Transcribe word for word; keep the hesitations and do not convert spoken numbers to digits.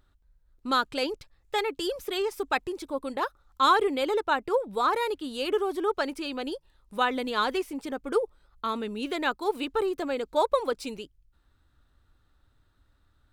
మా క్లయింట్ తన టీం శ్రేయస్సు పట్టించుకోకుండా ఆరు నెలల పాటు వారానికి ఏడు రోజులూ పని చేయమని వాళ్ళని ఆదేశించినప్పుడు ఆమె మీద నాకు విపరీతమైన కోపం వచ్చింది.